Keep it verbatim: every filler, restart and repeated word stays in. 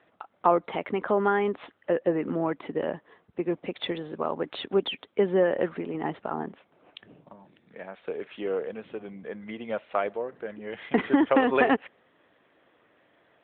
our technical minds a, a bit more to the bigger pictures as well, which which is a, a really nice balance. Oh, yeah, so if you're interested in, in meeting a cyborg, then you should totally